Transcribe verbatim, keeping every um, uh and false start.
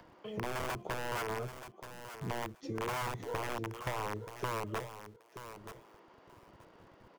n'indwara ya mituweli kandi ntawe utera